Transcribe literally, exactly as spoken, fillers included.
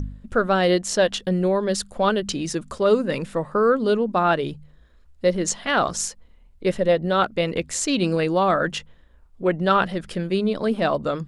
provided such enormous quantities of clothing for her little body that his house, if it had not been exceedingly large, would not have conveniently held them.